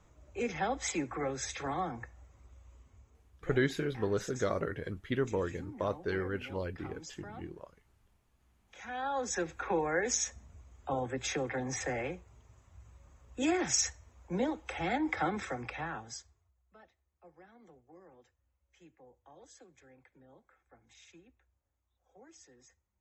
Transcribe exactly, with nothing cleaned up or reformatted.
It helps you grow strong. Producers Melissa Goddard and Peter Morgan bought the original idea to New Line. Cows, of course, all the children say. Yes, milk can come from cows. But around the world, people also drink milk from sheep, horses,